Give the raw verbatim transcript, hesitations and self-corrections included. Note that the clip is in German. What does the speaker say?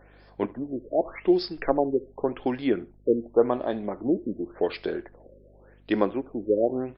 Und dieses Abstoßen kann man jetzt kontrollieren. Und wenn man einen Magneten sich vorstellt, den man sozusagen